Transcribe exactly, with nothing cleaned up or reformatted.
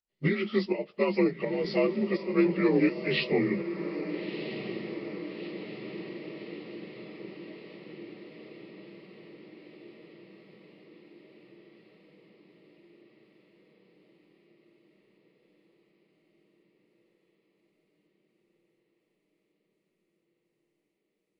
Birinci kısmı attıktan sonraki kalan saatin kısmı bekliyorum eşit oluyor.